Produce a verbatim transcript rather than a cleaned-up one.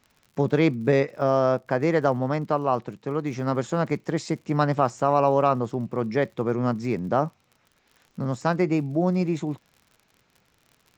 potrebbe eh, cadere da un momento all'altro. Te lo dice una persona che tre settimane fa stava lavorando su un progetto per un'azienda, nonostante dei buoni risultati